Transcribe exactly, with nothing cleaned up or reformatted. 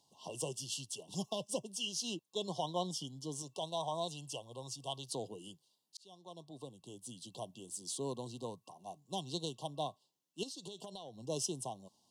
还在继续讲，还在继续跟黄光芹，就是刚刚黄光芹讲的东西，他去做回应。相关的部分你可以自己去看电视，所有东西都有档案，那你就可以看到，也许可以看到我们在现场